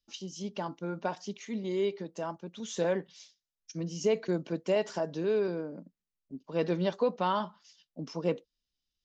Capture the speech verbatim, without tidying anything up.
physique un peu particulier, que tu es un peu tout seul. Je me disais que peut-être à deux, on pourrait devenir copains, on pourrait